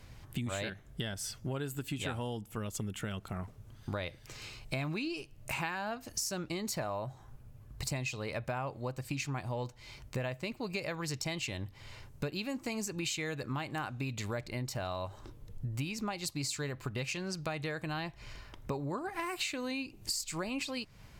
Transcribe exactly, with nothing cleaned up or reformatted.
Future, right? Yes. What does the future yeah. hold for us on the trail, Carl? Right. And we have some intel, potentially, about what the future might hold that I think will get everybody's attention. But even things that we share that might not be direct intel, these might just be straight-up predictions by Derek and I. But we're actually strangely